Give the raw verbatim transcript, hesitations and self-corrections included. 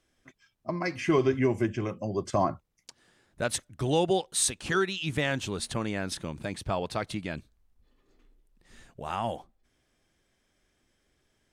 and make sure that you're vigilant all the time. That's global security evangelist Tony Anscombe. Thanks, pal. We'll talk to you again. Wow.